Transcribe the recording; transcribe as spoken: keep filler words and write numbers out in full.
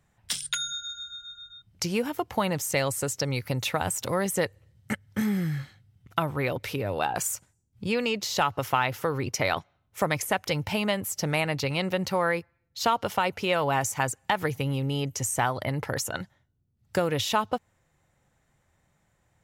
Do you have a point of sale system you can trust, or is it a real P O S? You need Shopify for retail. From accepting payments to managing inventory, Shopify P O S has everything you need to sell in person. Go to Shopify.